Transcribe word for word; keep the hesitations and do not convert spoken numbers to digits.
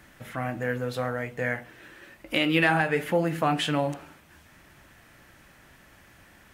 the front. There, those are right there. And you now have a fully functional